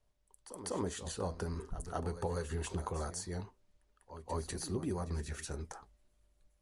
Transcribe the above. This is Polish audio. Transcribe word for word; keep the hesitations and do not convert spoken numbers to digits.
Co myślisz o tym, aby Połę wziąć na kolację? Ojciec lubi ładne dziewczęta.